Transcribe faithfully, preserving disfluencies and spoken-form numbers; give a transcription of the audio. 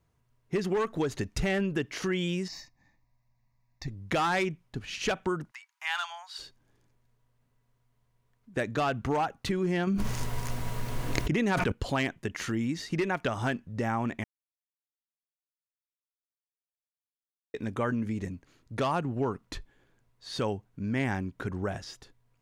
His work was to tend the trees, to guide, to shepherd the animals that God brought to him. He didn't have to plant the trees. He didn't have to hunt down animals. In the Garden of Eden, God worked so man could rest.